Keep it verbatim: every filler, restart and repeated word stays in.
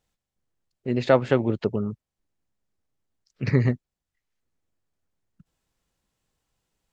এই জিনিসটা অবশ্যই গুরুত্বপূর্ণ।